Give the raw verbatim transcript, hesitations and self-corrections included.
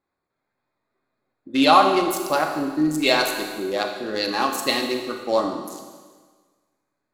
The audience clapped enthusiastically after an outstanding performance.